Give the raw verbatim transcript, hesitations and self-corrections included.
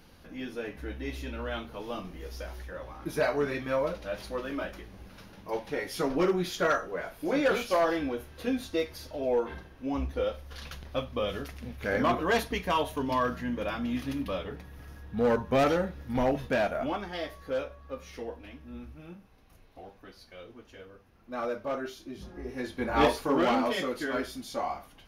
Is a tradition around Columbia, South Carolina. Is that where they mill it? That's where they make it. Okay, so what do we start with? We are starting with two sticks or one cup of butter. Okay. The recipe calls for margarine, but I'm using butter. More butter, more better. One half cup of shortening, mm-hmm. or Crisco, whichever. Now that butter is, has been out it's for a while, so it's nice and soft.